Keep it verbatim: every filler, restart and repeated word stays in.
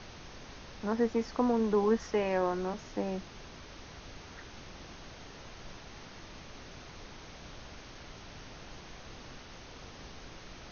No sé si es como un dulce o no sé.